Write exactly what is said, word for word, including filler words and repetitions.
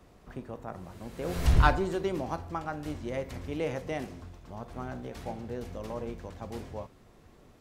মানসিকতাৰ মানুহ তেওঁ আজি যদি মহাত্মা গান্ধী জীয়াই থাকিলেহেঁতেন মহাত্মা গান্ধীয়ে কংগ্ৰেছ দলৰ এই কথাবোৰ কোৱা